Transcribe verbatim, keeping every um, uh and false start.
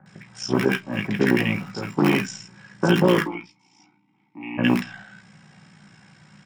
with it and contributing. So please send forward, and